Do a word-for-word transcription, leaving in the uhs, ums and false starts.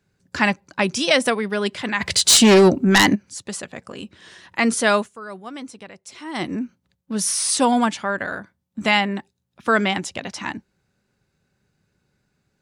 kind of ideas that we really connect to men specifically. And so for a woman to get a ten was so much harder than for a man to get a ten.